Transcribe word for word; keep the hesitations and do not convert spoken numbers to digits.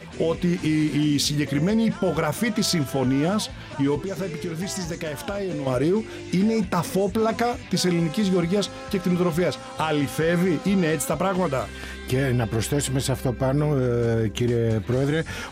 ότι η, η συγκεκριμένη υπογραφή της συμφωνίας, η οποία θα επικυρωθεί στις δεκαεφτά Ιανουαρίου, είναι η ταφόπλακα της ελληνικής γεωργίας και κτηνοτροφίας. Αληθεύει, είναι έτσι τα πράγματα? Και να προσθέσουμε σε αυτό πάνω, ε, κύριε Πρόεδρε,